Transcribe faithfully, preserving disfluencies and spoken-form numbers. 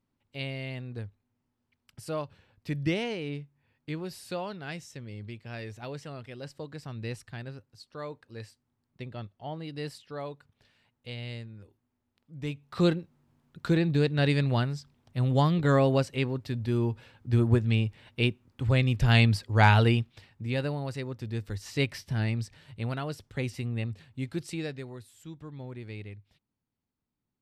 And so today it was so nice to me because I was saying, okay, let's focus on this kind of stroke. Let's think on only this stroke. And they couldn't couldn't do it, not even once. And one girl was able to do do it with me eight, twenty times rally. The other one was able to do it for six times. And when I was praising them, you could see that they were super motivated.